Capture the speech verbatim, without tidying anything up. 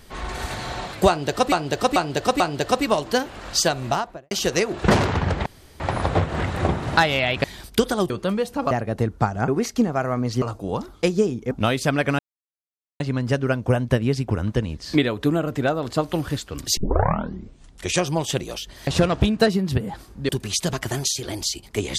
Quan de cop, quan de cop, quan de cop, quan de cop i volta se'n va aparèixer Déu. Ai, ai, ai. Tota l'auto també estava llarga, té el pare. Heu vist quina barba més llarga? La cua? Ei, ei. Noi, sembla que no hagi menjat durant quaranta dies i quaranta nits. Mireu, té una retirada al Charlton Heston. Sí. Que això és molt seriós. Això no pinta gens bé. L'autopista va quedar en silenci, que ja és